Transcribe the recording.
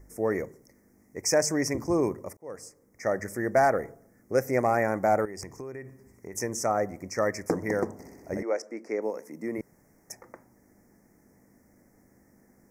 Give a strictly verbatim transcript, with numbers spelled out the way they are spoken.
for you. Accessories include, of course, a charger for your battery. Lithium-ion battery is included. It's inside. You can charge it from here. A U S B cable if you do need